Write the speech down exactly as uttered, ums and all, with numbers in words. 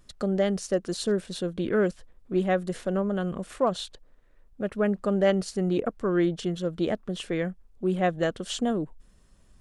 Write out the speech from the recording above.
condensed at the surface of the Earth, we have the phenomenon of frost, but when condensed in the upper regions of the atmosphere, we have that of snow.